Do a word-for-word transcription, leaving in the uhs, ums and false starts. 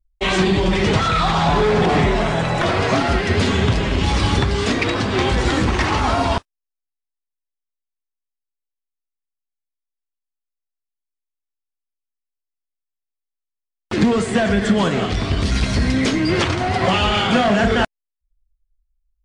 Do a seven twenty. No, that's not.